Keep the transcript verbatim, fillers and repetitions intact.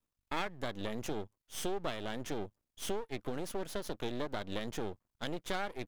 आठ दादल्यांच्यो, स बायलांच्यो, स एकोणीस वर्सां सकयल्या दादल्यांच्यो आनी चार